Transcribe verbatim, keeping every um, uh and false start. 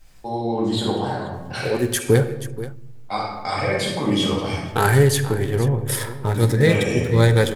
축구 위주로 봐요. 어디 축구요? 축구요? 아, 아, 해외 축구 위주로 봐요. 아, 해외 축구 위주로? 아, 저도 해외 축구 네. 좋아해가지고.